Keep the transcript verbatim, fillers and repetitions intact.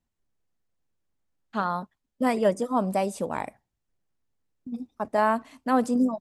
好，那有机会我们再一起玩儿。嗯，好的，那我今天我